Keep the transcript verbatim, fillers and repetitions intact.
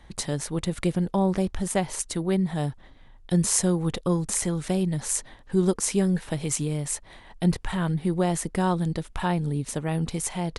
Others would have given all they possessed to win her, and so would old Silvanus, who looks young for his years, and Pan, who wears a garland of pine leaves around his head.